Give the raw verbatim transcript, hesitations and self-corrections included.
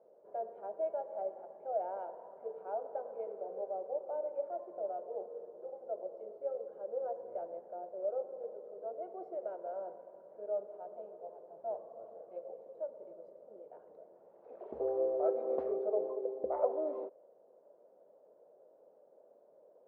일단 자세가 잘 잡혀야 그 다음 단계를 넘어가고 빠르게 하시더라도 조금 더 멋진 수영이 가능하시지 않을까. 그래서 여러분들도 도전해보실 만한 그런 자세인 것 같아서 네, 꼭 추천드리고 싶습니다. 바디리듬처럼 마구